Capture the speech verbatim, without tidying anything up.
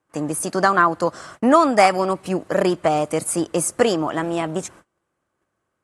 investito da un'auto non devono più ripetersi. Esprimo la mia